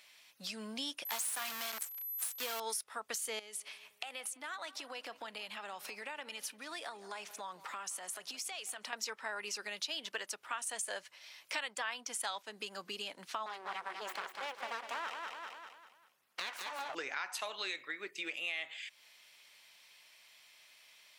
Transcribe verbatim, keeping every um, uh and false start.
unique assignments, skills, purposes, and it's not like you wake up one day and have it all figured out. I mean, it's really a lifelong process. Like you say, sometimes your priorities are going to change, but it's a process of kind of dying to self and being obedient and following whatever he's got planned for that day. Absolutely. I totally agree with you. And